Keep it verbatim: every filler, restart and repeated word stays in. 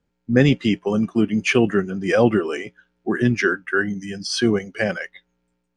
Many people, including children and the elderly, were injured during the ensuing panic.